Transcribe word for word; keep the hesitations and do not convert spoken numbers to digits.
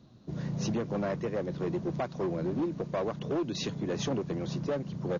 Si bien qu'on a intérêt à mettre les dépôts pas trop loin de ville pour pas avoir trop de circulation de camions citernes qui pourraient